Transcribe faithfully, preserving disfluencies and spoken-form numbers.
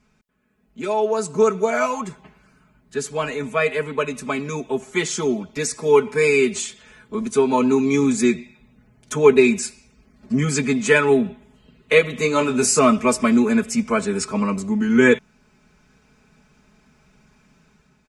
Yo, what's good, world? Just want to invite everybody to my new official Discord page. We'll be talking about new music, tour dates, music in general, everything under the sun. Plus my new N F T project is coming up. It's gonna be lit.